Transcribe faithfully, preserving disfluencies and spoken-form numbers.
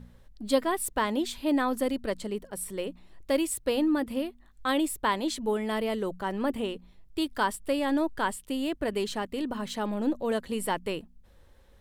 जगात स्पॅनिश हे नाव जरी प्रचलित असले तरी स्पेनमध्ये आणि स्पॅनिश बोलणाऱ्या लोकांमध्ये ती कास्तेयानो कास्तिये प्रदेशातील भाषा म्हणून ओळखली जाते.